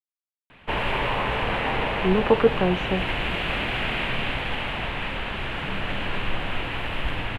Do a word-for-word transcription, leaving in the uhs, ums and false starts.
Ну, попытайся.